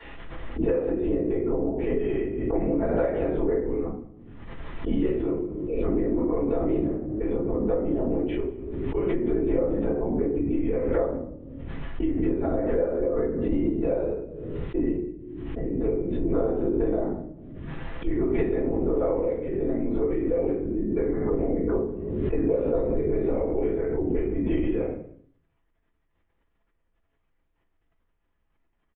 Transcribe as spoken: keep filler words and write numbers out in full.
ya se siente como que como un ataque a su ego, ¿no? Y eso, eso mismo contamina, eso contamina mucho, porque entonces llevan esa competitividad grave y empiezan a crearse rencillas, ¿sí? Entonces, no, eso será. Yo digo que ese mundo laboral que tenemos ahorita, o el sistema económico, es bastante pesado por esa competitividad.